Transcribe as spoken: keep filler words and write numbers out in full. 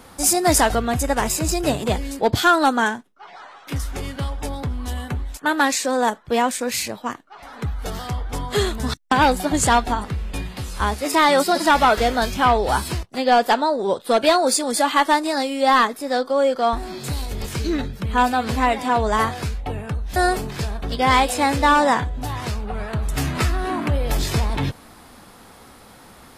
星星的小哥们记得把星星点一点。我胖了吗？妈妈说了不要说实话。我还有宋小宝啊，接下来由宋小宝给你们跳舞啊。那个咱们舞左边五星午休嗨翻天的预约啊，记得勾一勾。嗯，好，那我们开始跳舞啦。嗯，一个来签到的。